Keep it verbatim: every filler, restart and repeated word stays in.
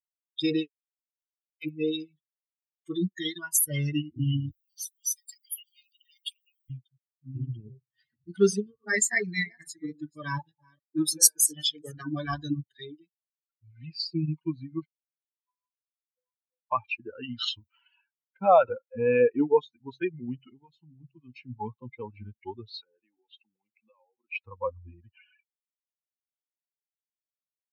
querer ver por inteiro a série e uhum. Inclusive vai sair, né, a segunda temporada. Não sei se você já chegou a dar uma olhada no trailer. Vi sim, inclusive eu compartilhar isso. Cara, é, eu gosto, gostei muito, eu gosto muito do Tim Burton, que é o diretor da série, eu gosto muito da obra de trabalho dele.